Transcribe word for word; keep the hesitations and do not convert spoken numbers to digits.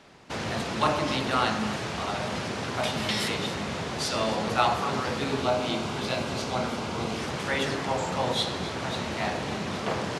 as to what can be done uh, to percussion education. So without further ado, let me present this wonderful group, Fraser Vocals Percussion Academy.